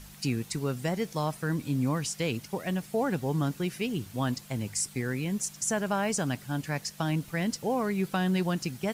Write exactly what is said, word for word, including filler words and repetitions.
you to a vetted law firm in your state for an affordable monthly fee. Want an experienced set of eyes on a contract's fine print, or you finally want to get